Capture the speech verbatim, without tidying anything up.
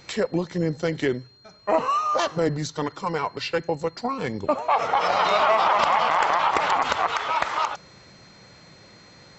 kept looking and thinking, that baby's gonna come out the shape of a triangle.